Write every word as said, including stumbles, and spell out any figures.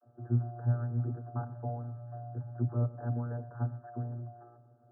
Between pairing with the smartphone, the super AMOLED touchscreen.